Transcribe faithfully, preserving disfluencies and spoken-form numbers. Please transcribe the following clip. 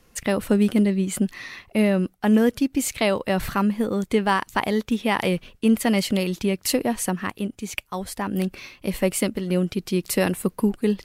skrev for Weekendavisen. Øhm, og noget, de beskrev og fremhævede, det var for alle de her øh, internationale direktører, som har indisk afstamning. Øh, for eksempel nævnte de direktøren for Google,